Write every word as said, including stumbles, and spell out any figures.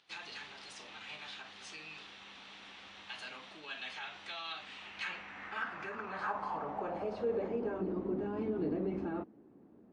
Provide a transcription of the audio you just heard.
ภาพเดี๋ยวทางเราจะส่งมาให้นะครับซึ่งอาจจะรบกวนนะครับก็ทางอ่ะอีกเรื่องนึงนะครับขอรบกวนให้ช่วยไปให้ดาวในโอโกด้าให้เราหน่อยได้ไหมครับ